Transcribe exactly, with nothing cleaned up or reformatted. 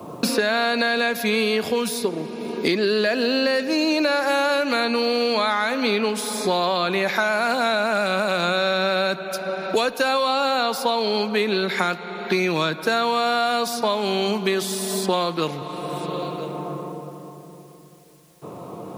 الإنسان لفي خسر إلا الذين آمنوا وعملوا الصالحات وتواصوا بالحق وتواصوا بالصبر.